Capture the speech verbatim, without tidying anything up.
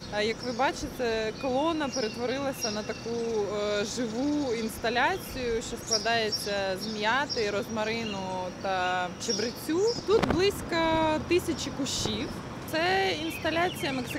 Як ви бачите, колона перетворилася на таку живу інсталяцію, що складається з м'яти, розмарину та чебрецю. Тут близько тисячі кущів. Це інсталяція мексиканської